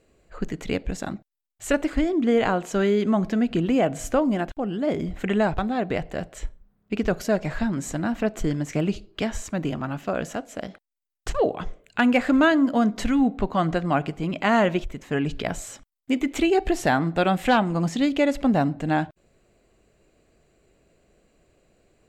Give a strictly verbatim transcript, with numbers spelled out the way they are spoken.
sjuttiotre procent. Strategin blir alltså i mångt och mycket ledstången att hålla i för det löpande arbetet, vilket också ökar chanserna för att teamet ska lyckas med det man har föresatt sig. två. Engagemang och en tro på content marketing är viktigt för att lyckas. nittiotre procent av de framgångsrika respondenterna